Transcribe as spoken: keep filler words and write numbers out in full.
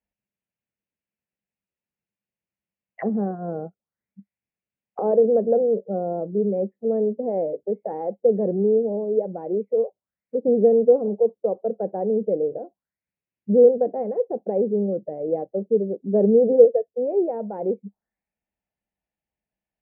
हाँ, हाँ। और मतलब अ, अभी नेक्स्ट मंथ है, तो शायद से गर्मी हो या बारिश हो, तो सीज़न तो हमको प्रॉपर पता नहीं चलेगा। जून पता है ना सरप्राइज़िंग होता है, या तो फिर गर्मी भी हो सकती है या बारिश।